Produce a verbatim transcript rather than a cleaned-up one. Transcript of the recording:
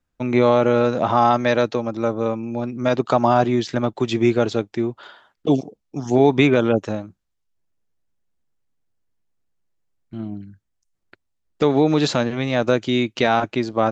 होंगी। और अ, हाँ मेरा तो मतलब अ, मुन- मैं तो कमा रही हूँ इसलिए मैं कुछ भी कर सकती हूँ। तो वो भी गलत है। हम्म। तो वो मुझे समझ में नहीं आता कि क्या किस बात